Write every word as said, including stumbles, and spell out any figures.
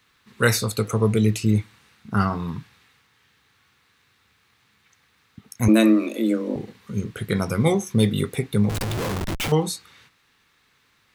rest of the probability. Um, and then you, you pick another move. Maybe you pick the move that you already chose.